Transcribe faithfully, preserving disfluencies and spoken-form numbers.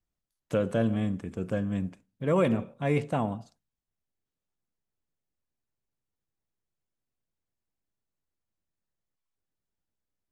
Totalmente, totalmente. Pero bueno, ahí estamos.